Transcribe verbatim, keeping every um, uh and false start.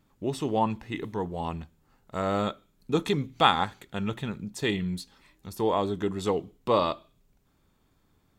Walsall one, Peterborough one. Uh, looking back and looking at the teams, I thought that was a good result, but